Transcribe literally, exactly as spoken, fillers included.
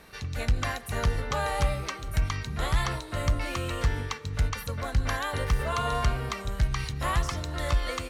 Cannot tell the words, the man who made me is the one I live for, passionately.